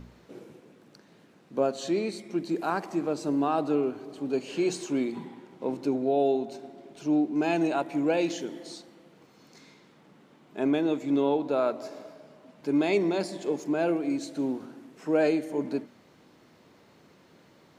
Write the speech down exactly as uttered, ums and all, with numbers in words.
But she is pretty active as a mother through the history of the world, through many apparitions. And many of you know that the main message of Mary is to pray for the